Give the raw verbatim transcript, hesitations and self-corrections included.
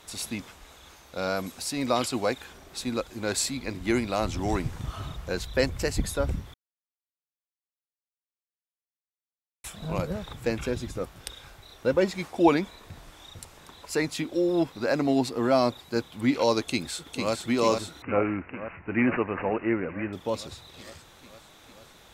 to sleep, um, seeing lions awake, seeing, you know, seeing and hearing lions roaring. It's fantastic stuff. Right, fantastic stuff. They're basically calling, saying to all the animals around that we are the kings, kings right? We kings. are the, you know, the leaders of this whole area. We are the bosses.